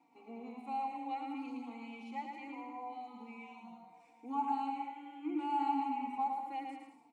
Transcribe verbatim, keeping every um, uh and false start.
فهو في عيشة راضية وأما من خفت